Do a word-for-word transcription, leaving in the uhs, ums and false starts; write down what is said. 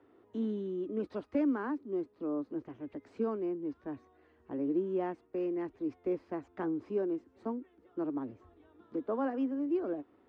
Y nuestros temas, nuestros, nuestras reflexiones, nuestras alegrías, penas, tristezas, canciones, son normales, de toda la vida de Dios.